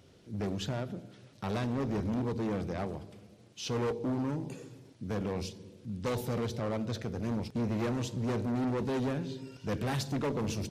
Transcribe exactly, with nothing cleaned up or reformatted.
de usar al año diez mil botellas de agua. Solo uno de los doce restaurantes que tenemos. Y diríamos diez mil botellas de plástico con sus